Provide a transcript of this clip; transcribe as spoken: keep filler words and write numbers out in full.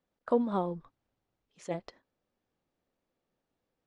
"Come home," he said.